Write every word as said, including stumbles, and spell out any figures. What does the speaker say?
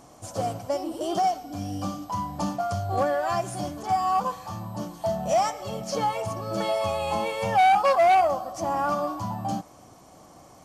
Stick, then heave it. We're icing down, and he chased me.